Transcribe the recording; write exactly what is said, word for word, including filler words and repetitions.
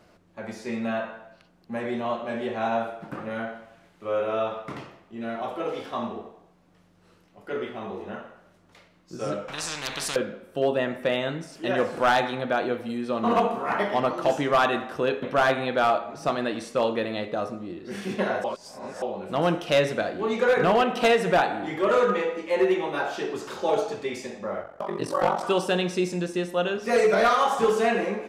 Have you seen that? Maybe not, maybe you have, you know, but, uh, you know, I've got to be humble. I've got to be humble, you know? So, this is an episode for them fans, and yes. You're bragging about your views on on a copyrighted clip, bragging about something that you stole getting eight thousand views. Yeah. No one cares about you. Well, you gotta, no one cares about you. You gotta admit, the editing on that shit was close to decent, bro. Is Fox still sending cease and desist letters? Yeah, they are still sending.